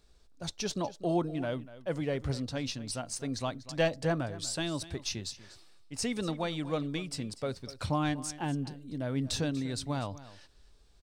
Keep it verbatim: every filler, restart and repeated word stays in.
That's just not, just ordinary, you know, you know, everyday presentations. That's things like de- demos, sales pitches. It's even the way you run meetings, both with clients and, you know, internally as well.